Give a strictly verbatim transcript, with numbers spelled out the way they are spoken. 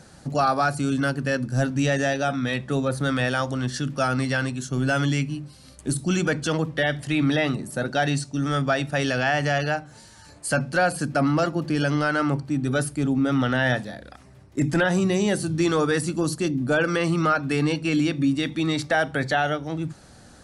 को आवास योजना के तहत घर दिया जाएगा। मेट्रो बस में महिलाओं को निःशुल्क आने जाने की सुविधा मिलेगी। स्कूली बच्चों को टैब फ्री मिलेंगे। सरकारी स्कूल में वाईफाई लगाया जाएगा। सत्रह सितंबर को तेलंगाना मुक्ति दिवस के रूप में मनाया जाएगा। इतना ही नहीं, असदुद्दीन ओवैसी को उसके गढ़ में ही मात देने के लिए बीजेपी ने स्टार प्रचारकों की